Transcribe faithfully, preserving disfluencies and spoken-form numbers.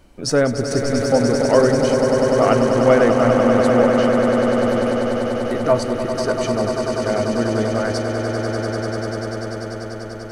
Say I'm particularly fond of orange, and the way they've done it on this watch, it does look exceptional. Yeah, really, really nice.